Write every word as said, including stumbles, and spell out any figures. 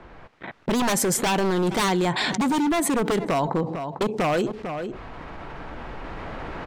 Prima sostarono in Italia, dove rimasero per poco, e poi